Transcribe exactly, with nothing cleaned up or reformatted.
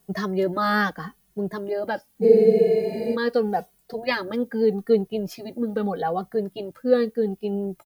มึงทำเยอะมากอะมึงทำเยอะแบบมากจนแบบทุกอย่างมันกลืนกลืนกินชีวิตมึงไปหมดแล้วว่ากืนกินเพื่อนกลืนกิน